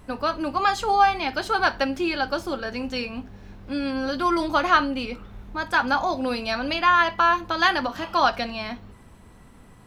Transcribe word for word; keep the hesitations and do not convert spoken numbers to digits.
หนูก็หนูก็มาช่วยเนี่ยก็ช่วยแบบเต็มที่แล้วก็สุดแล้วจริงๆอืมแล้วดูลุงเขาทำดิมาจับหน้าอกหนูอย่างเงี้ยมันไม่ได้ปะตอนแรกหนูบอกแค่กอดกันไง